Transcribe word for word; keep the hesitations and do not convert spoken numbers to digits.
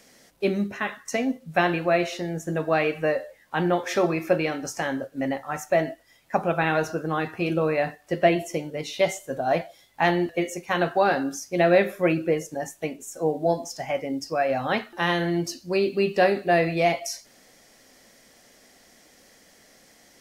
impacting valuations in a way that I'm not sure we fully understand at the minute. I spent a couple of hours with an I P lawyer debating this yesterday, and it's a can of worms. You know, every business thinks or wants to head into A I, and we, we don't know yet